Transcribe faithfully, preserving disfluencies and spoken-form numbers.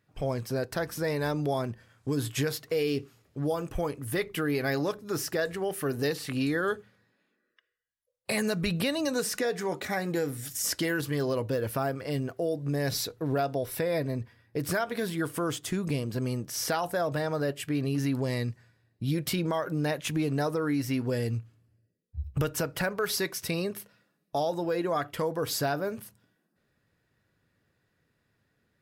points, and that Texas A and M one was just a one-point victory. And I looked at the schedule for this year, and the beginning of the schedule kind of scares me a little bit if I'm an Ole Miss Rebel fan. And it's not because of your first two games. I mean, South Alabama, that should be an easy win. U T Martin, that should be another easy win. But September sixteenth all the way to October seventh,